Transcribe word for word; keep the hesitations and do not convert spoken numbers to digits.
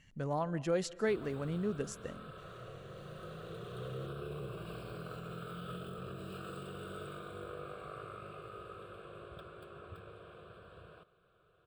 Milon rejoiced greatly when he knew this thing.